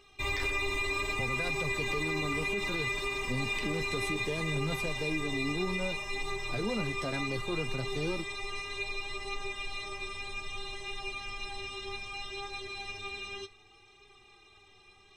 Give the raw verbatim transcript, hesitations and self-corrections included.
Por datos que tenemos nosotros, en estos siete años no se ha caído ninguna. Algunos estarán mejor, otras peor.